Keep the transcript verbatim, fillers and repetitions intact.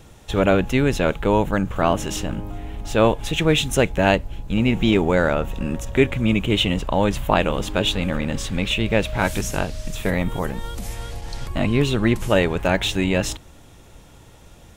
So what I would do is I would go over and paralysis him. So situations like that you need to be aware of, and good communication is always vital, especially in arenas, so make sure you guys practice that. It's very important. Now here's a replay with actually yes